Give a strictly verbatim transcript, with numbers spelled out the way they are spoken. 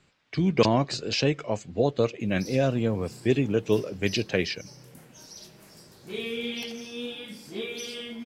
Two dogs shake off water in an area with very little vegetation.